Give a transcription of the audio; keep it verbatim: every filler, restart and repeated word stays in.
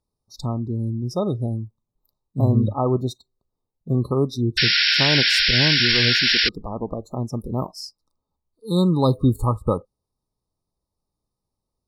time doing this other thing. Mm-hmm. And I would just encourage you to try and expand your relationship with the Bible by trying something else. And like we've talked about,